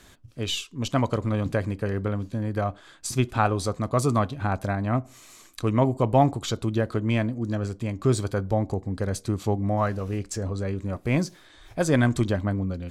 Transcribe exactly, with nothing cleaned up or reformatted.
és most nem akarok nagyon technikai belemutatni, de a SWIFT hálózatnak az a nagy hátránya, hogy maguk a bankok se tudják, hogy milyen úgynevezett ilyen közvetett bankokon keresztül fog majd a végcélhoz eljutni a pénz, ezért nem tudják megmondani, hogy